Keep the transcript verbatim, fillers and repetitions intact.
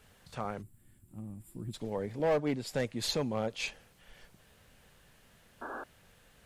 time uh, for His glory. Lord, we just thank you so much